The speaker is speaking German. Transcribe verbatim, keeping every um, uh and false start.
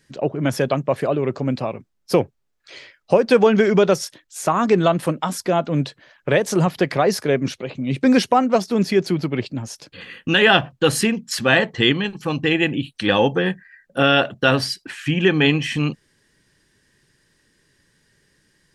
Auch immer sehr dankbar für alle eure Kommentare. So, heute wollen wir über das Sagenland von Asgard und rätselhafte Kreisgräben sprechen. Ich bin gespannt, was du uns hierzu zu berichten hast. Naja, das sind zwei Themen, von denen ich glaube, äh, dass viele Menschen